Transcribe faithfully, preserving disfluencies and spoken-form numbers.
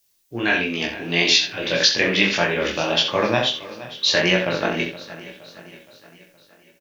Una línia que uneix els extrems inferiors de les cordes seria perpendicular.